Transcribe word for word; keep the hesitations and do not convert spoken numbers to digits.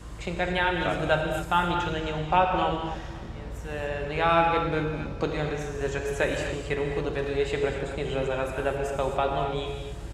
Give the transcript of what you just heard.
księgarniami, tak. z wydawnictwami, czy one nie upadną. Więc no ja jakby podjąłem decyzję, że chcę iść w tym kierunku, dowiaduję się praktycznie, że zaraz wydawnictwa upadną i